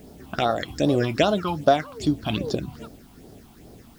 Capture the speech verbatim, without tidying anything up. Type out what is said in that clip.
Alright, anyway, gotta go back to Pennington.